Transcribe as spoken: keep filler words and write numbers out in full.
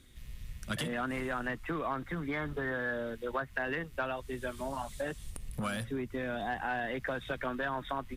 Okay. Euh, on, est, on, a tout, on tout vient de, de West Island, dans l'Ordre des Amont, en fait. Ouais. On a tout été à, à école secondaire ensemble, puis